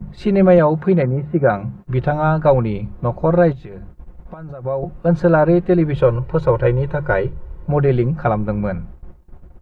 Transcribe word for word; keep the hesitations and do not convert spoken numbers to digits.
सिनेमायाव फैनायनि सिगां बिथाङा गावनि नखर रायजो पान्जाबाव ओनसोलारि टेलिभिजन फोसावथायनि थाखाय मडेलिं खालामदोंमोन।